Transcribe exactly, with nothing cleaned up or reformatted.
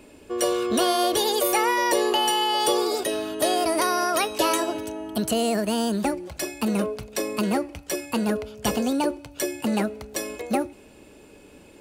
Maybe someday it'll all work out. Until then, nope, a nope, a nope, a nope, definitely nope, a nope.